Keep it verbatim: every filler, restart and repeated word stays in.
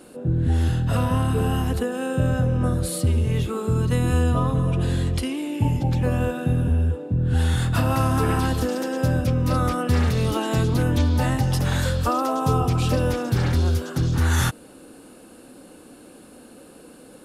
À demain si je vous dérange, dites-le. À demain les règles me mettent hors jeu.